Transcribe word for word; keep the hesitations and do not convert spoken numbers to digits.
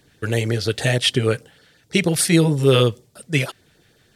Her name is attached to it. People feel the the